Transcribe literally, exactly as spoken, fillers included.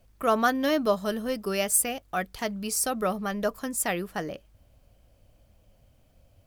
ক্ৰমান্বয়ে বহল হৈ গৈ আছে অৰ্থাৎ বিশ্বব্ৰহ্মাণ্ডখন চাৰিওফালে